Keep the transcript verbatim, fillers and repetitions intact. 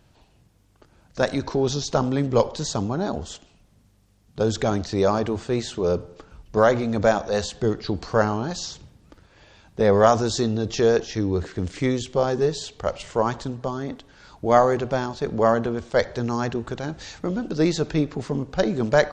that you cause a stumbling block to someone else. Those going to the idol feast were bragging about their spiritual prowess. There were others in the church who were confused by this, perhaps frightened by it, worried about it, worried of the effect an idol could have. Remember, these are people from a pagan background